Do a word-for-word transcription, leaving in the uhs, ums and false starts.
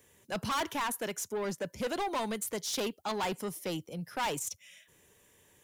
a podcast that explores the pivotal moments that shape a life of faith in Christ.